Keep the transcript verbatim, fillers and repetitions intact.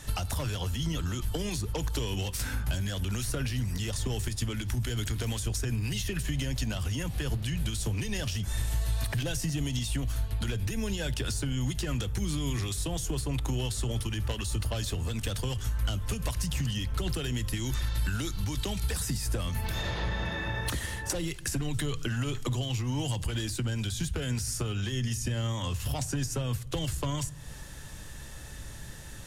à Travers-Vigne le onze octobre. Un air de nostalgie hier soir au Festival de Poupées avec notamment sur scène Michel Fugain qui n'a rien perdu de son énergie. La sixième édition de la Démoniaque ce week-end à Pouzauges. cent soixante coureurs seront au départ de ce trail sur vingt-quatre heures, un peu particulier. Quant à la météo, le beau temps persiste. Ça y est, c'est donc le grand jour. Après des semaines de suspense, les lycéens français savent enfin